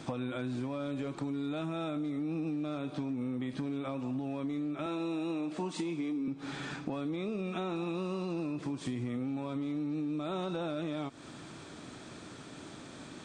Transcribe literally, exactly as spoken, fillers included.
الأزواج كلها مما تنبت الأرض ومن أنفسهم ومن أنفسهم ومما لا يعلمون